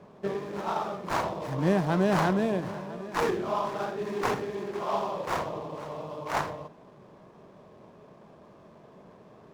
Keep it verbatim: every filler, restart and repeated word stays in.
همه همه همه